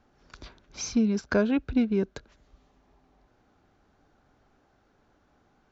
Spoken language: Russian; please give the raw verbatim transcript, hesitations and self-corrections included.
сири скажи привет